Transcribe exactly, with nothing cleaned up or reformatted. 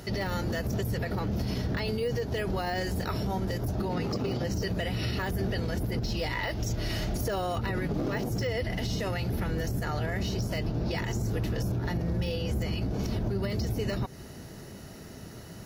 Um, that specific home. I knew that there was a home that's going to be listed, but it hasn't been listed yet. So I requested a showing from the seller. She said yes, which was amazing. We went to see the home.